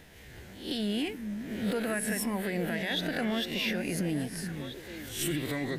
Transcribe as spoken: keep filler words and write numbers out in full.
И до двадцать восьмого января что-то может еще измениться. Судя по тому, как